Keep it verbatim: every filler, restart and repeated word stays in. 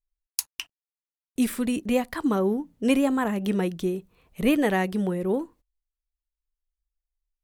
Iburi rĩa Kamau nĩ rĩa marangi maingĩ, rĩna rangi mwerũ,